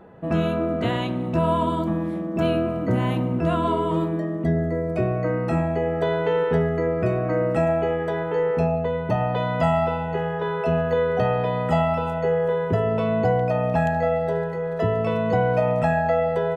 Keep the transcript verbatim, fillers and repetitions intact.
Ding dang dong, ding dang dong.